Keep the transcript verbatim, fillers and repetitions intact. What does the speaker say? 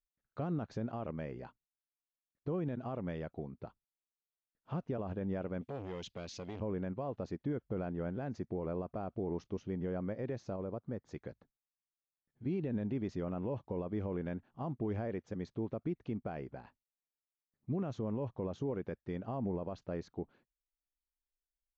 Kannaksen armeija. Toinen armeijakunta. Hatjalahdenjärven pohjoispäässä vihollinen valtasi Työppölänjoen länsipuolella pääpuolustuslinjojamme edessä olevat metsiköt. Viidennen divisioonan lohkolla vihollinen ampui häiritsemistulta pitkin päivää. Munasuon lohkolla suoritettiin aamulla vastaisku,